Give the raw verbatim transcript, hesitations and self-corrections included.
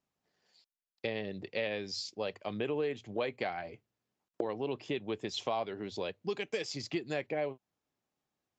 And as like a middle-aged white guy or a little kid with his father who's like, look at this, he's getting that guy with